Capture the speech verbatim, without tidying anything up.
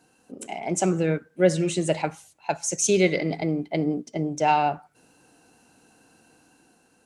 and some of the resolutions that have have succeeded and and and and uh,